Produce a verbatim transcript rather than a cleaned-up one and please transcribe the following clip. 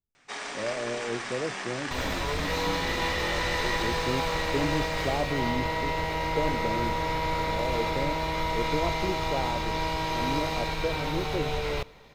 É, é interessante. Eu tenho, tenho buscado isso também. Né? Eu tenho, eu tenho aplicado a minha, as ferramentas